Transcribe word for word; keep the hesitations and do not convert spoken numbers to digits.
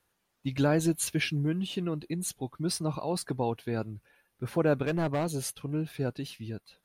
Die Gleise zwischen München und Innsbruck müssen noch ausgebaut werden, bevor der Brenner Basistunnel fertig wird.